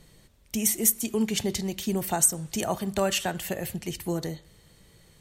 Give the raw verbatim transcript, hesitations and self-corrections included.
Dies ist die ungeschnittene Kinofassung, die auch in Deutschland veröffentlicht wurde.